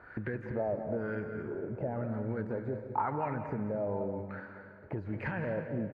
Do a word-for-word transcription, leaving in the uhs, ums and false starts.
bits about the cabin in the woods. I just I wanted to know, because we kind of